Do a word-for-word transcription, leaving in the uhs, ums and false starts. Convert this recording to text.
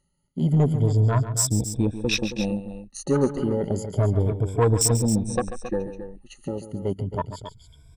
Even if it does not submit the official name, still appear as a candidate before the Sydney Secretary, which fills the vacant post.